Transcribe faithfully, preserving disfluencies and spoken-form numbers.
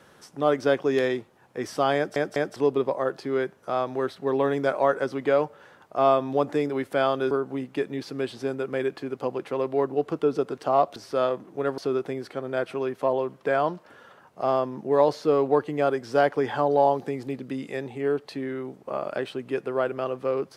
It's not exactly a, a science. It's a little bit of an art to it. Um, we're, we're learning that art as we go. Um, one thing that we found is where we get new submissions in that made it to the public Trello board, we'll put those at the top uh, whenever, so that things kind of naturally follow down. Um, we're also working out exactly how long things need to be in here to uh, actually get the right amount of votes.